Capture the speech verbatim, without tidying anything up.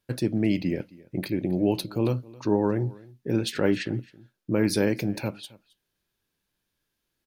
Alternative media, including watercolor, drawing, illustration, mosaic and tapestry.